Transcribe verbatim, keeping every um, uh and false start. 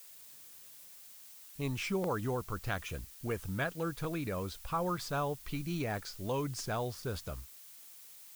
Ensure your protection with Mettler Toledo's PowerCell P D X load cell system.